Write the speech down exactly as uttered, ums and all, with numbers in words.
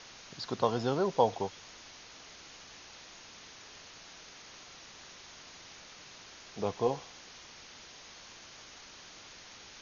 Est-ce que t'as réservé ou pas encore? D'accord.